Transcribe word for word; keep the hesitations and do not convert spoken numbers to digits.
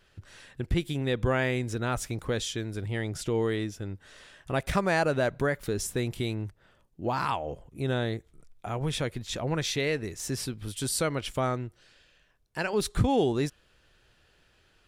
and picking their brains and asking questions and hearing stories. And, and I come out of that breakfast thinking, wow, you know, I wish I could, sh- I want to share this. This was just so much fun. And it was cool. These